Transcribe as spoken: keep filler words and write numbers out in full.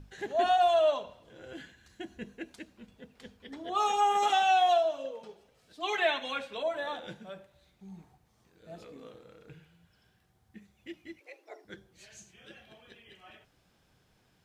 Whoa! Whoa! Slow down, boy. Slow down. Uh, ooh, that's good.